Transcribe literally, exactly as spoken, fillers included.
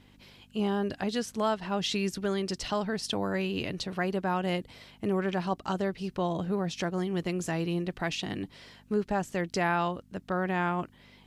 And I just love how she's willing to tell her story and to write about it in order to help other people who are struggling with anxiety and depression move past their doubt, the burnout,